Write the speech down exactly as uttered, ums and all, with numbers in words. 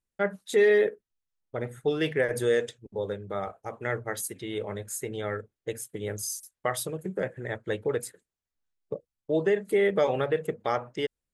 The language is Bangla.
তার চেয়ে মানে ফুললি গ্রাজুয়েট বলেন বা আপনার ভার্সিটি অনেক সিনিয়র এক্সপিরিয়েন্স পার্সনও কিন্তু এখানে অ্যাপ্লাই করেছে। তো ওদেরকে বা ওনাদেরকে বাদ দিয়ে